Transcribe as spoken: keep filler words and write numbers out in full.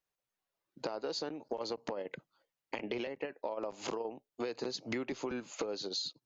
The other son was a poet, and delighted all of Rome with his beautiful verses.